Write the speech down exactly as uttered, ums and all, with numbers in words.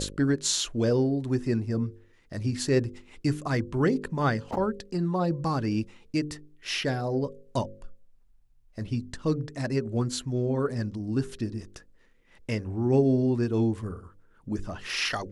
spirit swelled within him, and he said, "If I break my heart in my body, it shall up." And he tugged at it once more and lifted it, and rolled it over with a shout.